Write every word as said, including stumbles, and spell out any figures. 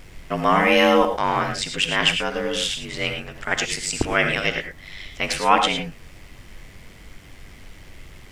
Mario on Super Smash Bros. Using the Project sixty-four emulator. Thanks for watching.